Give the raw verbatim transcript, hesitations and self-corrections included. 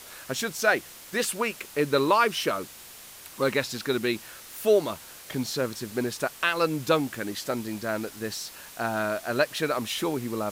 I should say, this week in the live show, my guest is going to be former Conservative Minister Alan Duncan. He's standing down at this uh, election. I'm sure he will have